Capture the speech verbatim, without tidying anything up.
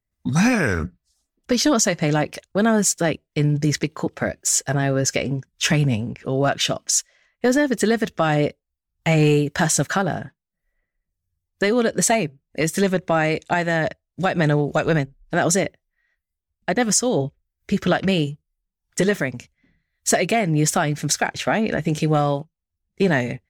Man. But you know what, Sophie, like when I was like in these big corporates and I was getting training or workshops, it was never delivered by a person of colour. They all look the same. It was delivered by either white men or white women, and that was it. I never saw people like me delivering. So again, you're starting from scratch, right? Like thinking, well, you know,